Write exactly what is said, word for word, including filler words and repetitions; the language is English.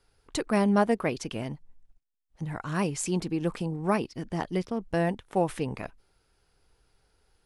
to Grandmother Great again, and her eyes seemed to be looking right at that little burnt forefinger.